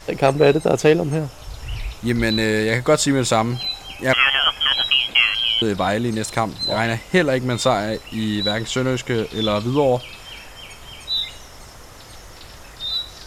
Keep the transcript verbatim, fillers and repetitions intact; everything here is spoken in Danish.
Hvad kamp er det, der er tale om her? Jamen, øh, jeg kan godt sige med det samme. Jeg er Vejle i næste kamp. Jeg regner heller ikke med en sejr i hverken Sønderjyske eller Hvidovre.